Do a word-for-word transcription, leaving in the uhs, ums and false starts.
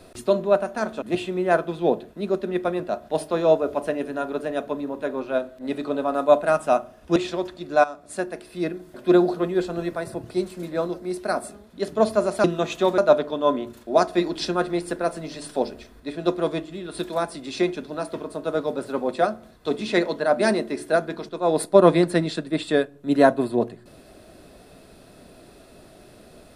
Stąd była ta tarcza, dwieście miliardów złotych. Nikt o tym nie pamięta. Postojowe, płacenie wynagrodzenia, pomimo tego, że niewykonywana była praca. Były środki dla setek firm, które uchroniły, szanowni państwo, pięć milionów miejsc pracy. Jest prosta zasada czynnościowa w ekonomii. Łatwiej utrzymać miejsce pracy niż je stworzyć. Gdybyśmy doprowadzili do sytuacji dziesięć do dwunastu procent bezrobocia, to dzisiaj odrabianie tych strat by kosztowało sporo więcej niż te dwieście miliardów złotych.